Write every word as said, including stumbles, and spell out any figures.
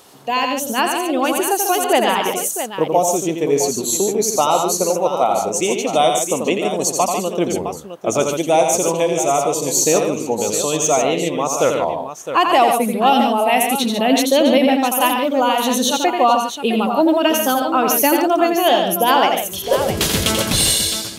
dados nas reuniões e sessões plenárias. Propostas de interesse do Sul do Estado serão votadas e entidades também terão espaço na tribuna. As atividades serão realizadas no Centro de Convenções A M Master Hall. Até o fim do ano, a Alesc itinerante também vai passar por Lages e Chapecó em uma comemoração aos cento e noventa anos da Alesc.